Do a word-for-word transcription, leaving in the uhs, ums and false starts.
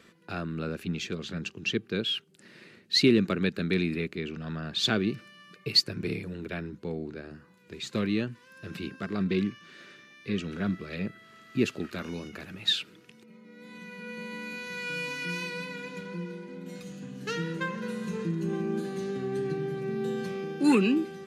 amb la definició dels grans conceptes. Si ell em permet, també li diré que és un home savi, és també un gran pou de, de història. En fi, parlar amb ell és un gran plaer i escoltar-lo encara més. Un